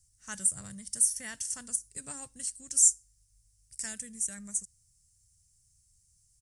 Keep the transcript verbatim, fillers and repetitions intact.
hat es aber nicht. Das Pferd fand das überhaupt nicht gut. Ich kann natürlich nicht sagen, was es